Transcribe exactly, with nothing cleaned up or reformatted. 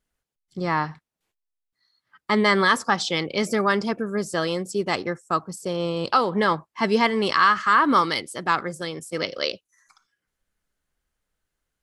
Yeah. And then last question, is there one type of resiliency that you're focusing? Oh, no. Have you had any aha moments about resiliency lately?